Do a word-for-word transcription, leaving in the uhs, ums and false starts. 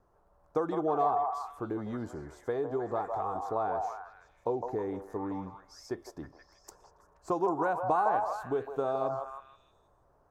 thirty to one odds for new users. FanDuel.com slash OK360. So a little ref bias with uh,